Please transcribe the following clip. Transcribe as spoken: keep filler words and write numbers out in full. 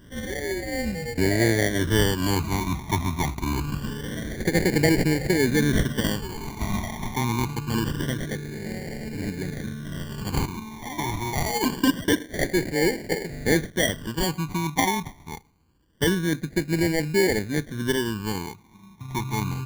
Здравствуйте, полиция. Полиция пятьсот миллионов долларов вместе забирает золото.